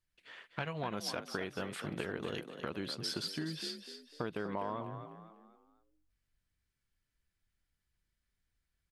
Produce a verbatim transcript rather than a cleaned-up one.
I don't want to separate them from their like brothers and sisters or their mom.